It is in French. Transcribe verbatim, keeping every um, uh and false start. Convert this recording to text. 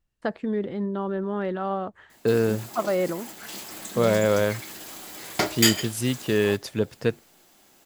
Ça cumule énormément et là, le Euh, travail est long. ouais, ouais. Puis tu dis que tu voulais peut-être